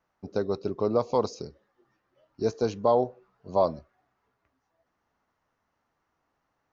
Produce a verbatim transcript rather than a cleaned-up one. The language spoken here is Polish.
tego tylko dla forsy. Jesteś bałwan.